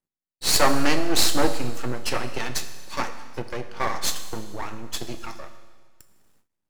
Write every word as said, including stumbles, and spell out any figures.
Some men were smoking from a gigantic pipe that they passed from one to the other.